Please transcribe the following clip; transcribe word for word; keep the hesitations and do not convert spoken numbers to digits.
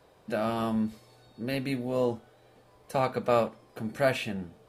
Um, maybe we'll talk about compression.